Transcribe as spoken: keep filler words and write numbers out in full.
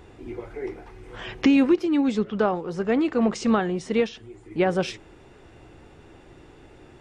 Ты ее вытяни узел туда, загони-ка максимально и срежь. Я заш...